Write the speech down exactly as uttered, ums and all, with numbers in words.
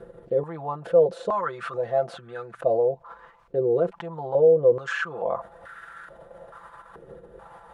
Everyone felt sorry for the handsome young fellow and left him alone on the shore.